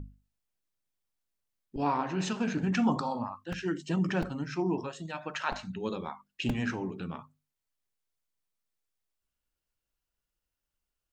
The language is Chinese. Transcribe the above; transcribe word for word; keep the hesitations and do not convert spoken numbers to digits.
哇，这个消费水平这么高吗？但是柬埔寨可能收入和新加坡差挺多的吧，平均收入对吗？